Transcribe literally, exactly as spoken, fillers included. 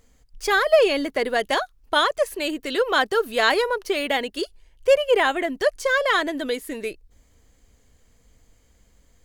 చాలా ఏళ్ల తరువాత పాత స్నేహితులు మాతో వ్యాయామం చేయడానికి తిరిగి రావడంతో చాలా ఆనందమేసింది.